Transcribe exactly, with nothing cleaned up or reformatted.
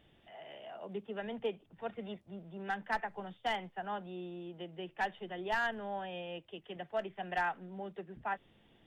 eh, obiettivamente forse di, di, di mancata conoscenza, no? di, de, del calcio italiano, e che, che da fuori sembra molto più facile